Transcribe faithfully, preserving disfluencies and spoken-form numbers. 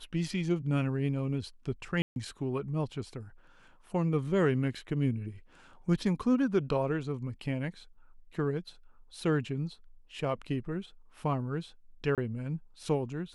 species of nunnery known as the Training School at Melchester formed a very mixed community, which included the daughters of mechanics, curates, surgeons, shopkeepers, farmers, dairymen, soldiers,